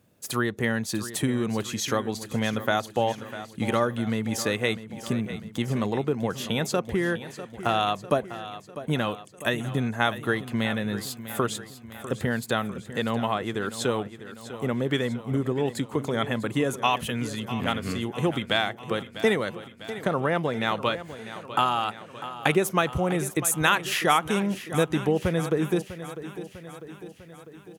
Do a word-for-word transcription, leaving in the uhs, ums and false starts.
three appearances, three two in which he struggles to command the fastball. You could argue, maybe say, hey, can you give him a little bit more chance up here? Uh, but, you know, he didn't have great command in his first appearance down in Omaha either. So, you know, maybe they moved a little too quickly on him, but he has options. You can kind of see he'll be back. But anyway, kind of rambling now, but uh, I guess my point is it's not shocking that the bullpen is...